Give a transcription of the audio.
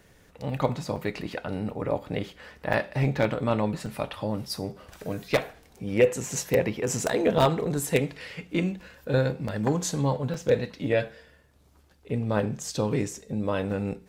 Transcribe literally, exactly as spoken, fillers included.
kommt es auch wirklich an oder auch nicht. Da hängt halt immer noch ein bisschen Vertrauen zu. Und ja, jetzt ist es fertig. Es ist eingerahmt und es hängt in äh, meinem Wohnzimmer und das werdet ihr in meinen Stories, in meinen